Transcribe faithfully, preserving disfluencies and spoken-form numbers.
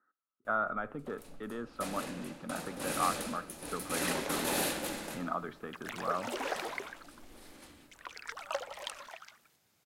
Yeah, and I think it, it is somewhat unique, and I think that auction markets still play a major role in other states as well.